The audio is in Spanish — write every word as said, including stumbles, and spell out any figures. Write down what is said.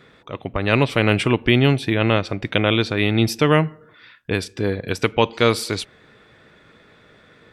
acompañarnos. Financial Opinion. Sigan a Santi Canales ahí en Instagram. Este, este podcast es